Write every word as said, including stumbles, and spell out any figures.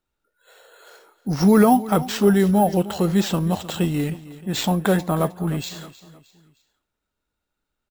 Voulant absolument retrouver son meurtrier, il s'engage dans la police.